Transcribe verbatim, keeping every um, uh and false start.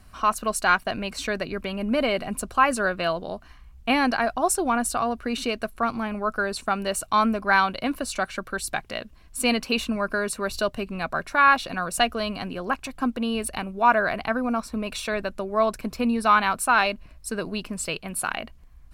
hospital staff that makes sure that you're being admitted and supplies are available. And I also want us to all appreciate the frontline workers from this on-the-ground infrastructure perspective. Sanitation workers who are still picking up our trash and our recycling, and the electric companies and water and everyone else who makes sure that the world continues on outside so that we can stay inside.